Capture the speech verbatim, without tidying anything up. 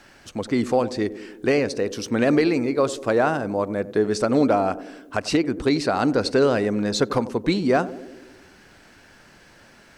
Måske i forhold til lagerstatus, men er meldingen ikke også fra jer, Morten, at hvis der er nogen, der har tjekket priser andre steder, jamen så kom forbi jer?